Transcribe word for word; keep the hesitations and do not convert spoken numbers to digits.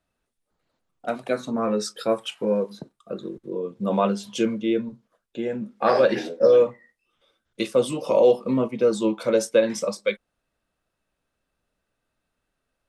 Einfach ganz normales Kraftsport, also so normales Gym gehen, gehen. Aber ich, äh, ich versuche auch immer wieder so Calisthenics-Aspekte